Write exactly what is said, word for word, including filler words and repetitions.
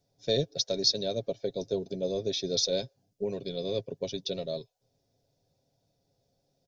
fet, està dissenyada per fer que el teu ordinador deixi de ser un ordinador de propòsit general.